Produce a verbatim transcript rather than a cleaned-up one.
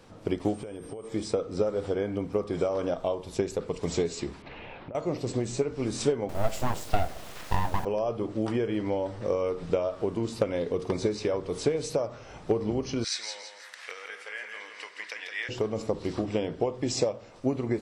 prikupljanje potpisa za referendum protiv davanja autocesta pod koncesiju. Nakon što smo iscrpili sve mogućnosti, vladu uvjerimo da odustane od koncesije autocesta, odlučili smo referendum to pitanje riješiti, odnosno prikupljanje potpisa udruge